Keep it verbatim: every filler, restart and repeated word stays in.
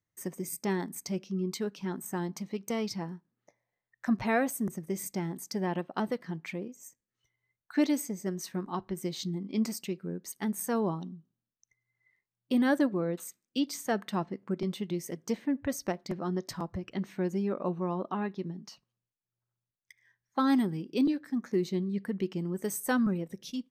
of this stance taking into account scientific data, comparisons of this stance to that of other countries, criticisms from opposition and industry groups, and so on. In other words, each subtopic would introduce a different perspective on the topic and further your overall argument. Finally, in your conclusion, you could begin with a summary of the key